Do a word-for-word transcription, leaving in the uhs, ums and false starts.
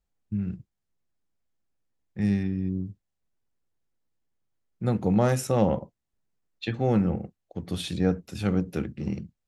うん。えー、なんか前さ、地方のこと知り合って喋った時に、